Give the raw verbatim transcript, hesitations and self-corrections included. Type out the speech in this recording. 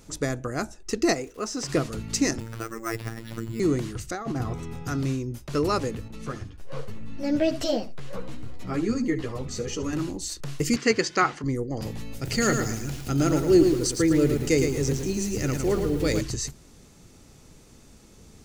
Bad breath. Today, let's discover ten clever life hacks for you and your foul mouth, I mean, beloved friend. Number ten. Are you and your dog social animals? If you take a stop from your walk, a caravan, a metal loop with a spring-loaded gate is an easy and affordable way to